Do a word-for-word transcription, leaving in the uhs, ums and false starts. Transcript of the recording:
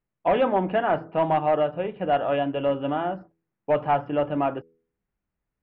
آیا ممکن است تا مهارت‌هایی که در آینده لازم است با تحصیلات مدرسه